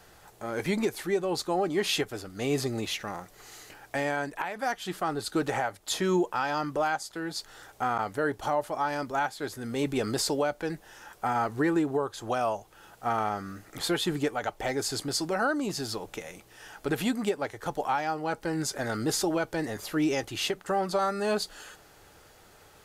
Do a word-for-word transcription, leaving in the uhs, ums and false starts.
Uh, if you can get three of those going, your shift is amazingly strong. And I've actually found it's good to have two ion blasters, uh, very powerful ion blasters, and then maybe a missile weapon. Uh, really works well, um, especially if you get like a Pegasus missile. The Hermes is okay, but if you can get like a couple ion weapons and a missile weapon and three anti-ship drones on this,